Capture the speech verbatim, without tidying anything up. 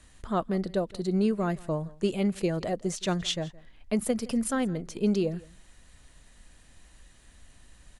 Department adopted a new rifle, the Enfield, at this juncture, and sent a consignment to India.